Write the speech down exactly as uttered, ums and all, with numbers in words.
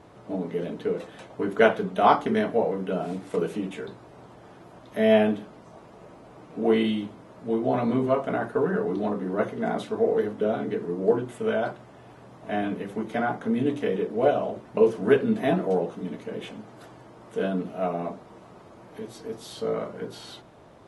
when we get into it. We've got to document what we've done for the future. And we we want to move up in our career. We want to be recognized for what we have done, get rewarded for that. And if we cannot communicate it well, both written and oral communication, then uh, it's it's uh, it's